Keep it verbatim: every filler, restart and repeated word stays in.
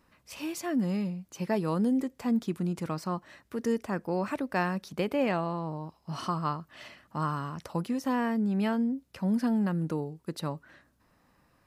세상을 제가 여는 듯한 기분이 들어서 뿌듯하고 하루가 기대돼요. 와, 와, 덕유산이면 경상남도, 그쵸?